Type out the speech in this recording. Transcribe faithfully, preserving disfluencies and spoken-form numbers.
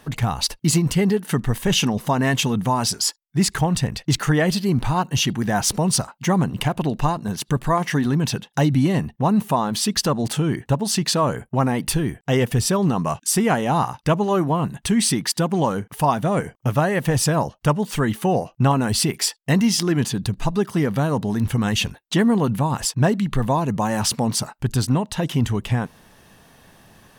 Podcast is intended for professional financial advisors. This content is created in partnership with our sponsor, Drummond Capital Partners Proprietary Limited, A B N one five six two two, six six zero, one eight two, A F S L number C A R zero zero one two six zero zero five zero of A F S L three three four nine zero six, and is limited to publicly available information. General advice may be provided by our sponsor, but does not take into account